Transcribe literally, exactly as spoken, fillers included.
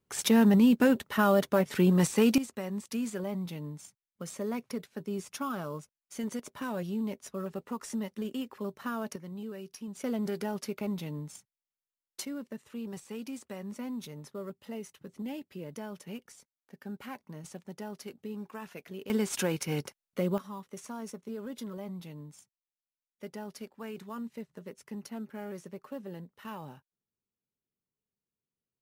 Germany boat powered by three Mercedes-Benz diesel engines, was selected for these trials, since its power units were of approximately equal power to the new eighteen-cylinder Deltic engines. Two of the three Mercedes-Benz engines were replaced with Napier Deltics, the compactness of the Deltic being graphically illustrated. They were half the size of the original engines. The Deltic weighed one-fifth of its contemporaries of equivalent power.